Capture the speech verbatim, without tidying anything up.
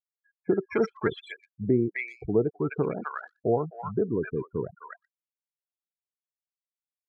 Should a postscript be politically correct or biblically correct?